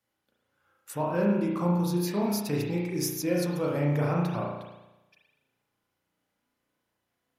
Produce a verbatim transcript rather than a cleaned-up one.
Vor allem die Kompositionstechnik ist sehr souverän gehandhabt.